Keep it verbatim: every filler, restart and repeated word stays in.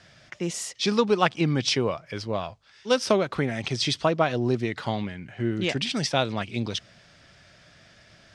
this. She's a little bit like immature as well. Let's talk about Queen Anne because she's played by Olivia Colman, who yeah. traditionally started in like English.